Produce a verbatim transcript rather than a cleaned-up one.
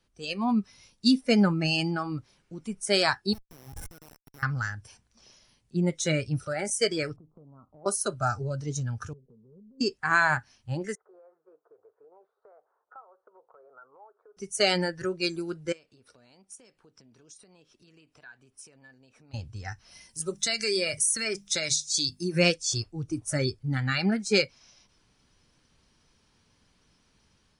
temom i fenomenom uticaja na mlade. Inače, influencer je uticajna osoba u određenom krugu ljudi, a engleski jezik je definiše kao osobu koja ima moć uticaja na druge ljude i influence putem društvenih ili tradicionalnih medija, zbog čega je sve češći i veći uticaj na najmlađe.